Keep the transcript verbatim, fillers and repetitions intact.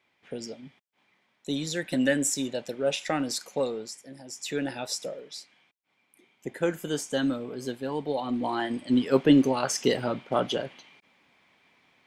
Prism. The user can then see that the restaurant is closed and has two and a half stars. The code for this demo is available online in the Open Glass GitHub project.